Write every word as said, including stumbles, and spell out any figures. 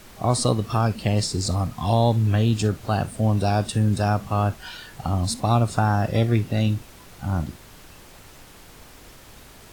Also, the podcast is on all major platforms, iTunes, iPod, uh, Spotify, everything. Um,